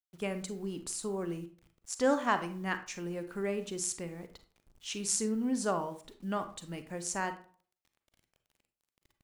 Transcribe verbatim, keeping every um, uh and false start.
began to weep sorely. Still having naturally a courageous spirit, she soon resolved not to make her sad